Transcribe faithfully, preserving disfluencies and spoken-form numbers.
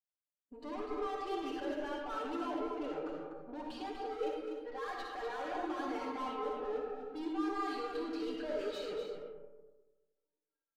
દૂધમાંથી નીકળતા પાણીનો ઉપયોગ મુખ્યત્વે રાજકલાયોમાં રહેતા લોકો પીવાના હેતુથી કરે છે.